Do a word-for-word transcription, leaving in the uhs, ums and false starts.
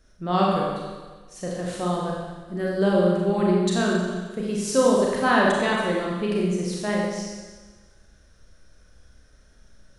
"Margaret," said her father, in a low and warning tone, for he saw the cloud gathering on Higgins's face.